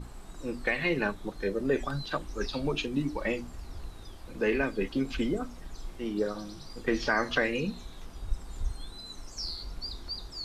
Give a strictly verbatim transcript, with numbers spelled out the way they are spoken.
Ừ, cái hay là một cái vấn đề quan trọng ở trong mỗi chuyến đi của em, đấy là về kinh phí á. Thì ờ, cái giá vé